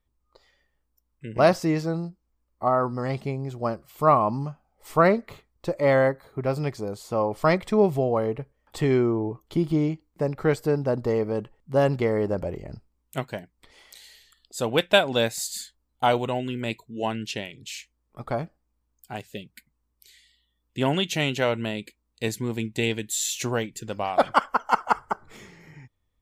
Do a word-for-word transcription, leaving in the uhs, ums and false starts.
Mm-hmm. Last season, our rankings went from Frank to Eric, who doesn't exist. So Frank to Avoid, to Kiki, then Kristen, then David, then Gary, then Betty Ann. Okay. So with that list, I would only make one change. Okay. I think. The only change I would make is moving David straight to the bottom.